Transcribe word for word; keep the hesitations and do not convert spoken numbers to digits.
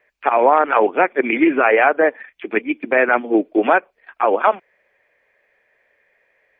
تاوان او غټه ملي ضایعه ده چې په دې کې باید هم حکومت او هم